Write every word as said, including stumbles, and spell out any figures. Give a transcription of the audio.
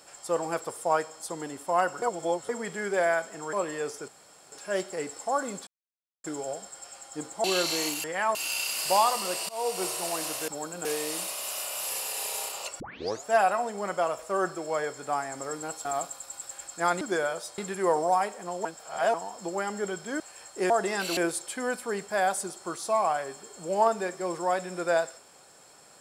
so I don't have to fight so many fibers. Well, the way we do that in reality is to take a parting tool and part where the, the out bottom of the cove is going to be more than a. Like that, I only went about a third the way of the diameter, and that's enough. Now I need this. I need to do a right and a left. The way I'm going to do is part end is two or three passes per side. One that goes right into that